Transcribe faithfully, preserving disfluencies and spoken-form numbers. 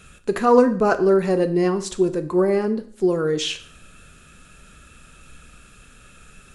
the colored butler had announced with a grand flourish.